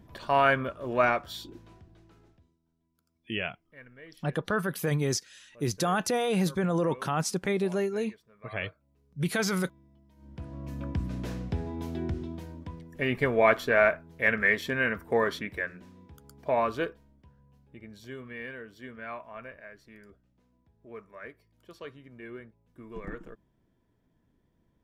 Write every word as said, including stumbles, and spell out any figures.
time lapse. Yeah. Animation. Like a perfect thing is, is Dante has been a little constipated lately. Okay. Because of the... And you can watch that animation, and of course you can pause it. You can zoom in or zoom out on it as you would like, just like you can do in Google Earth or